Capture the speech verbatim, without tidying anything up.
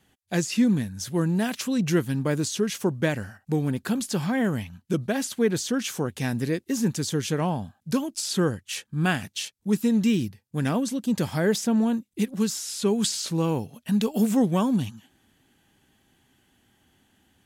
As humans, we're naturally driven by the search for better. But when it comes to hiring, the best way to search for a candidate isn't to search at all. Don't search, match with Indeed. When I was looking to hire someone, it was so slow and overwhelming.